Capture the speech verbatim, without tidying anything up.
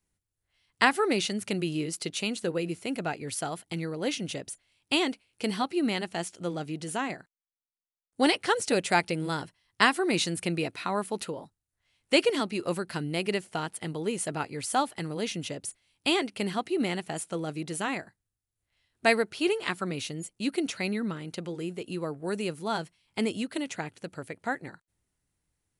Affirmations can be used to change the way you think about yourself and your relationships, and can help you manifest the love you desire. When it comes to attracting love, affirmations can be a powerful tool. They can help you overcome negative thoughts and beliefs about yourself and relationships, and can help you manifest the love you desire. By repeating affirmations, you can train your mind to believe that you are worthy of love and that you can attract the perfect partner.